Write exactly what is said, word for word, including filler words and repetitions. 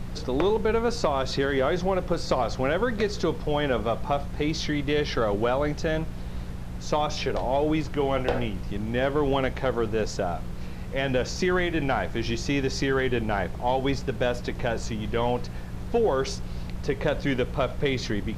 Just a little bit of a sauce here. You always want to put sauce. Whenever it gets to a point of a puff pastry dish or a Wellington, sauce should always go underneath. You never want to cover this up. And a serrated knife, as you see the serrated knife, always the best to cut so you don't force to cut through the puff pastry.